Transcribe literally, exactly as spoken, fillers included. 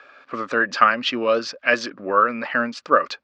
For the third time she was, as it were, in the heron's throat.